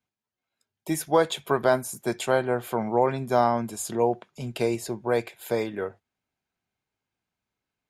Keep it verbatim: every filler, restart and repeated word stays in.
This wedge prevents the trailer from rolling down the slope in case of brake failure.